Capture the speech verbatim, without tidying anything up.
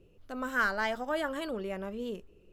แต่มหาลัยเขาก็ยังให้หนูเรียนนะพี่